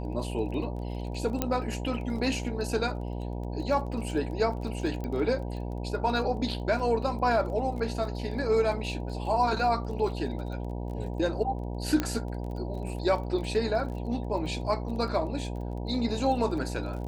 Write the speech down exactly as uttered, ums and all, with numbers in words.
nasıl olduğunu. İşte bunu ben üç dört gün beş gün mesela yaptım sürekli yaptım sürekli böyle. İşte bana o bir, ben oradan bayağı bir on on beş tane kelime öğrenmişim. Mesela hala aklımda o kelimeler. Yani o sık sık yaptığım şeyler unutmamışım, aklımda kalmış. İngilizce olmadı mesela.